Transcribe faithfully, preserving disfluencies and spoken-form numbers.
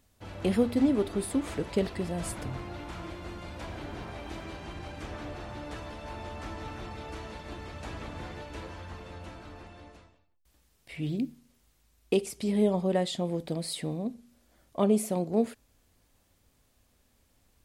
et retenez votre souffle quelques instants. Puis, expirez en relâchant vos tensions, en laissant gonfler.